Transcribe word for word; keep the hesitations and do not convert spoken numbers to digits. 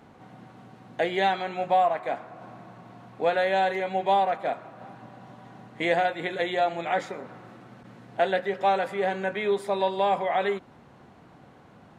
أياما مباركة وليالي مباركة هي هذه الأيام العشر التي قال فيها النبي صلى الله عليه